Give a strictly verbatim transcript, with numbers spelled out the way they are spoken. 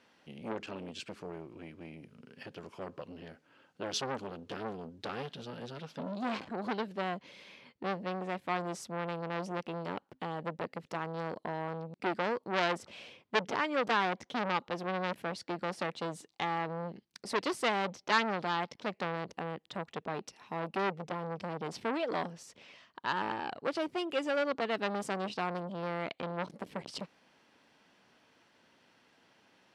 You were telling me just before we, we, we hit the record button here, there's something called a Daniel diet. Is that is that a thing? Yeah, one of the the things I found this morning when I was looking up uh, the book of Daniel on Google was the Daniel diet came up as one of my first Google searches. Um, so it just said Daniel diet, clicked on it, and it talked about how good the Daniel diet is for weight loss, uh, which I think is a little bit of a misunderstanding here in what the first